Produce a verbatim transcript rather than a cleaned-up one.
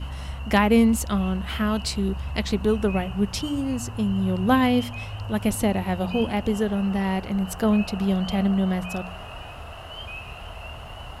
guidance on how to actually build the right routines in your life. Like I said, I have a whole episode on that, and it's going to be on tandem nomads dot com.